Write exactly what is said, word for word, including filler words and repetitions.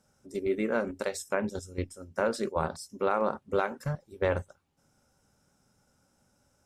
dividida en tres franges horitzontals iguals: blava, blanca i verda.